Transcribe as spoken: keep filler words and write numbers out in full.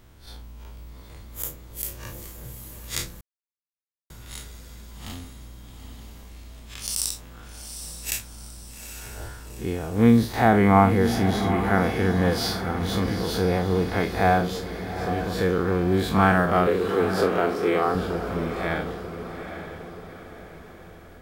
Yeah, I mean, tabbing on here seems to be kind of hit or miss. Um, some people say they have really tight tabs. Some people say they're really loose. Mine are about eight foot. Sometimes they aren't, so they can be tabbed.